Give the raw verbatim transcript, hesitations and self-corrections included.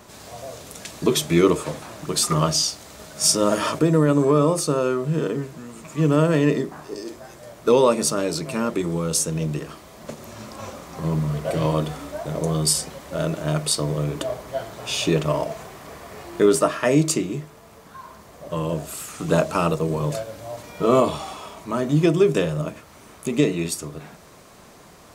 Looks beautiful. Looks nice. So I've been around the world, so you know, it, it, all I can say is it can't be worse than India. Oh my God, that was an absolute shithole. It was the Haiti of that part of the world. Oh, mate, you could live there though. You get used to it.